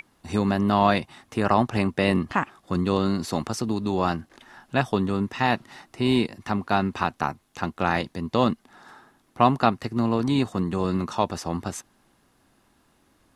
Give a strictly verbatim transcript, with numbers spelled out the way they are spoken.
Humanoid ที่ร้องเพลงเป็นหุ่นยนต์ส่งพัสดุด่วนและหุ่นยนต์แพทย์ที่ทำการผ่าตัดทางไกลเป็นต้นพร้อมกับเทคโนโลยีหุ่นยนต์เข้าผสมผสาน